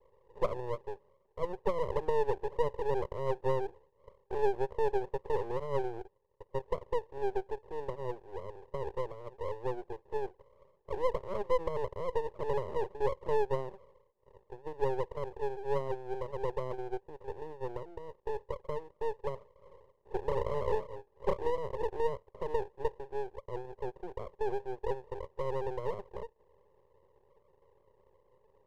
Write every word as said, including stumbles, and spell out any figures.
I'm saying at the moment, just working on the album, we were recording supporting Riley, and that's definitely the good team behind you, and thank God I've got a really good team. But yeah, the album, man, the album's coming out hopefully October. The videos are pumping, Riley, Muhammad Ali, the Secret Moving, man, MySpace dot com, forward slash Hitman Artist. Check me out, hit me up, comments, messages, and you can keep updated with everything that's going on in my life, man.